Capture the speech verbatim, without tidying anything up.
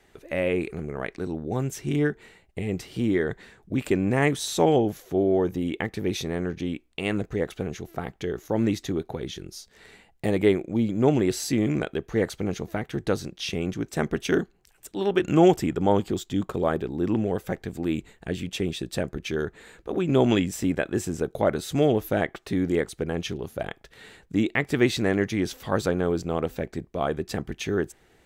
of a, and I'm going to write little ones here and here. We can now solve for the activation energy and the pre-exponential factor from these two equations. And again, we normally assume that the pre-exponential factor doesn't change with temperature. It's a little bit naughty. The molecules do collide a little more effectively as you change the temperature, but we normally see that this is a quite a small effect to the exponential effect. The activation energy, as far as I know, is not affected by the temperature. It's